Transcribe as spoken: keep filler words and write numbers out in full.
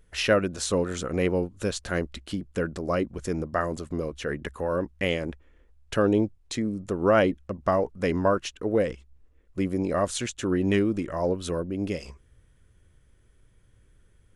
shouted the soldiers, unable this time to keep their delight within the bounds of military decorum, and, turning to the right about, they marched away, leaving the officers to renew the all-absorbing game.